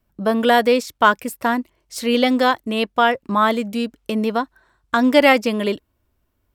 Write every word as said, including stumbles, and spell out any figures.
ബംഗ്ലാദേശ്, പാകിസ്ഥാൻ, ശ്രീലങ്ക, നേപ്പാൾ, മാലിദ്വീപ് എന്നിവ അംഗരാജ്യങ്ങളിൽ